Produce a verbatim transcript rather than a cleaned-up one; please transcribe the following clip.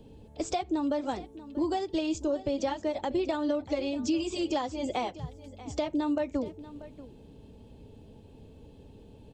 Step number one, Google play store पे जाकर अभी डाउनलोड करें GDC classes app. Step number two,